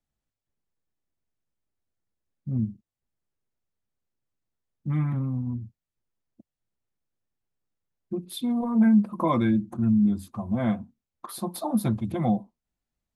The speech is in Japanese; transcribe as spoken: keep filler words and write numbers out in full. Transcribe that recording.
うん。うん。うちはレンタカーで行くんですかね。草津温泉って言っても、